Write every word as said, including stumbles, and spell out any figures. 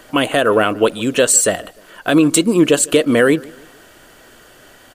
my head around what you just said. I mean, didn't you just get married?